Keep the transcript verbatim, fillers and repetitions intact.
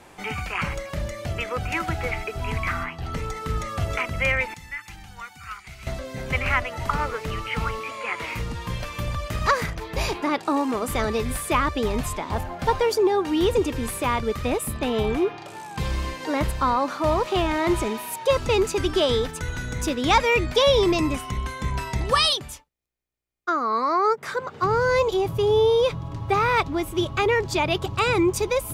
Understand, we will deal with this in due time. And there is nothing more promising than having all of you join together. Ah, that almost sounded sappy and stuff, but there's no reason to be sad with this thing. Let's all hold hands and skip into the gate to the other game in this. Wait! Aw, come on, Iffy. That was the energetic end to this